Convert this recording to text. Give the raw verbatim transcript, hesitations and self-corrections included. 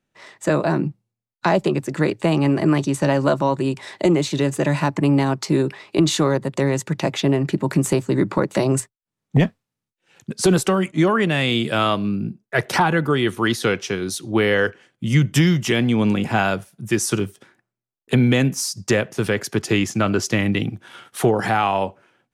So um, I think it's a great thing. And, and like you said, I love all the initiatives that are happening now to ensure that there is protection and people can safely report things. Yeah. So Nestor, you're in a um, a category of researchers where you do genuinely have this sort of immense depth of expertise and understanding for how